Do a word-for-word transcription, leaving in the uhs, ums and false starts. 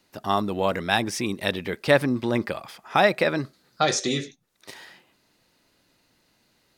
the On the Water magazine editor, Kevin Blinkoff. Hi, Kevin. Hi, Steve.